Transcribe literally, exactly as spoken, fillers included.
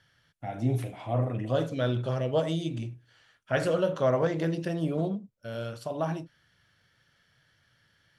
قاعدين في الحر لغاية ما الكهرباء يجي. عايز اقول لك الكهرباء جالي تاني يوم، آه، صلح لي